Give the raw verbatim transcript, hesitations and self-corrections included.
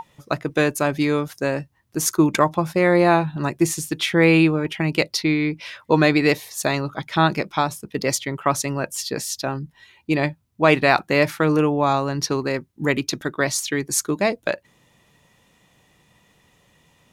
like a bird's eye view of the the school drop-off area, and like, this is the tree where we're trying to get to. Or maybe they're saying, look, I can't get past the pedestrian crossing. Let's just, um, you know, wait it out there for a little while until they're ready to progress through the school gate. But